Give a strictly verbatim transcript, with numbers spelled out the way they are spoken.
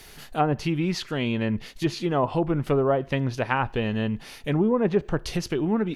on the T V screen and just, you know, hoping for the right things to happen. And, and we want to just participate. We want to be